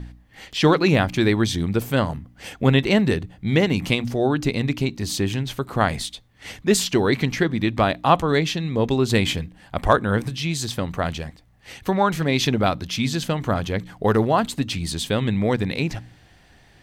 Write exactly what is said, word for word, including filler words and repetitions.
Shortly after, they resumed the film. When it ended, many came forward to indicate decisions for Christ. This story contributed by Operation Mobilization, a partner of the Jesus Film Project. For more information about the Jesus Film Project or to watch the Jesus Film in more than eight